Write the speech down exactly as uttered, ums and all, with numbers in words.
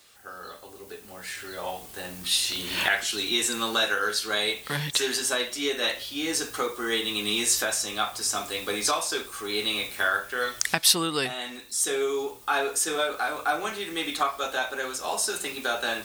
her a little bit more shrill than she actually is in the letters, right? Right. So there's this idea that he is appropriating and he is fessing up to something, but he's also creating a character. Absolutely. And so I so I, I, I wanted you to maybe talk about that, but I was also thinking about that in